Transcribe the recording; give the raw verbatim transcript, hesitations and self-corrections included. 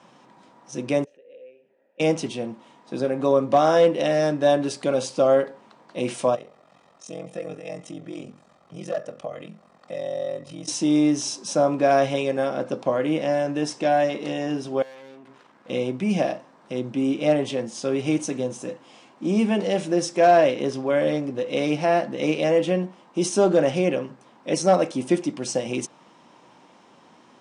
is against the A antigen. So it's going to go and bind and then just going to start a fight. Same thing with anti-B. He's at the party and he sees some guy hanging out at the party, and this guy is wearing a B hat, a B antigen, so he hates against it. Even if this guy is wearing the A hat, the A antigen, he's still going to hate him. It's not like he fifty percent hates him.